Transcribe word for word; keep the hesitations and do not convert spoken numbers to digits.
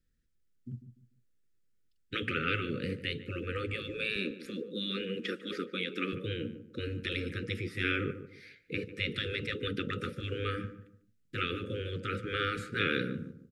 No, claro, este, por lo menos yo me enfoco en muchas cosas, pues yo trabajo con, con inteligencia artificial, este, estoy metido con esta plataforma, trabajo con otras más, eh,